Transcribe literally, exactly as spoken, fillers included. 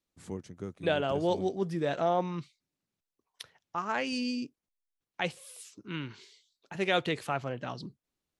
fortune cookie. No, no, we'll, we'll we'll do that. Um, I, I, th- mm, I think I would take five hundred thousand.